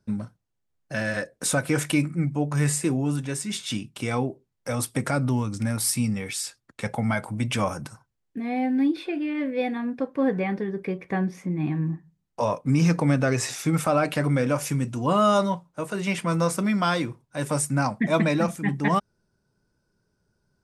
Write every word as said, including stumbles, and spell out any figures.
É, só que eu fiquei um pouco receoso de assistir, que é, o, é Os Pecadores, né? Os Sinners, que é com Michael B. Jordan. É, eu nem cheguei a ver, não, não tô por dentro do que que tá no cinema. Ó, me recomendaram esse filme, falaram que era o melhor filme do ano. Aí eu falei, gente, mas nós estamos em maio. Aí ele falou assim, não, é o melhor filme do ano.